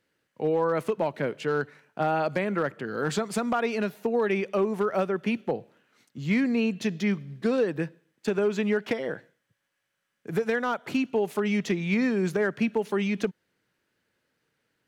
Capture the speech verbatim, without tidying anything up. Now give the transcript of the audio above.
or a football coach, or a band director, or some, somebody in authority over other people. You need to do good to those in your care. They're not people for you to use. They are people for you to